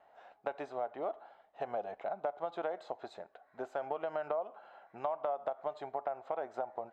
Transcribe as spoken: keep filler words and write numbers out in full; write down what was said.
That is what your hemerite. That much you write sufficient. This embolism and all not uh, that much important for exam point